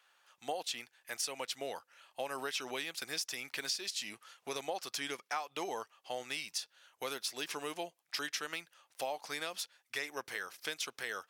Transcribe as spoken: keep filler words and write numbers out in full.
mulching, and so much more. Owner Richard Williams and his team can assist you with a multitude of outdoor home needs. Whether it's leaf removal, tree trimming, fall cleanups, gate repair, fence repair,